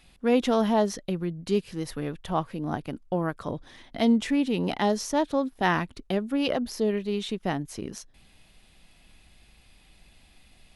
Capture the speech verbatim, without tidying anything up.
Rachel has a ridiculous way of talking like an oracle and treating as settled fact every absurdity she fancies.